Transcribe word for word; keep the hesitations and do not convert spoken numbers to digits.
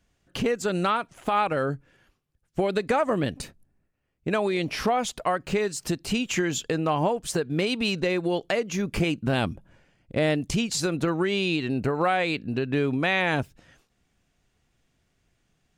Kids are not fodder for the government. You know, we entrust our kids to teachers in the hopes that maybe they will educate them and teach them to read and to write and to do math.